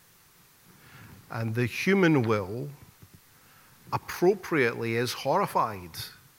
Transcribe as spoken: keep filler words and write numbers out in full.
And the human will appropriately is horrified